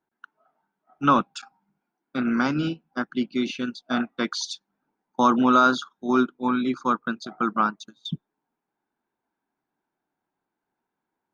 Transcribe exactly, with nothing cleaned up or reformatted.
Note: in many applications and texts, formulas hold only for principal branches.